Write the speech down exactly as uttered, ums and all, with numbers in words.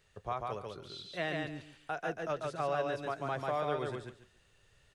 apocalypses. And I, I, I'll, just, I'll end this. My, my father was a